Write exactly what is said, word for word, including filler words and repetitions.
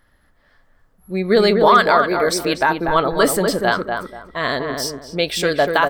we really, we really want, want our readers' readers feedback. feedback. We want to listen, listen to them, to them and, and make sure that, sure that that's,